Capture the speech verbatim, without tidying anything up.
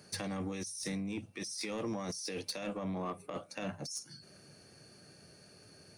تنوع سنی بسیار مؤثرتر و موفق‌تر هستند.